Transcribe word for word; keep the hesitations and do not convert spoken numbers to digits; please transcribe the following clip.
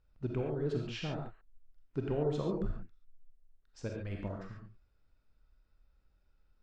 "The door isn't shut. The door's open," said May Bartram.